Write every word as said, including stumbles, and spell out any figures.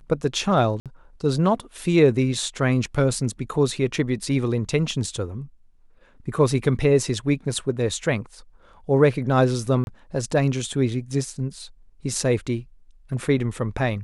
But the child does not fear these strange persons because he attributes evil intentions to them, because he compares his weakness with their strength, or recognizes them as dangerous to his existence, his safety, and freedom from pain.